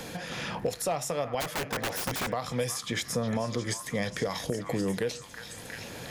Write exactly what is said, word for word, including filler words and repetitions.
Утсан асаагаад Wi-Fi-тай болсон чи баах мессеж ирсэн. Mon Logistic ай пи авах уугүй юу гэл.